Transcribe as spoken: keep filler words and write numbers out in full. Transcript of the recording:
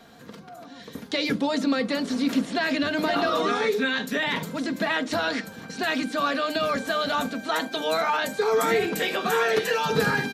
Get your boys in my den so you can snag it under my no, nose. No, it's not that. What's a bad tug? Snag it so I don't know or sell it off to flat the war on. It's all right. Think about it. It's all that.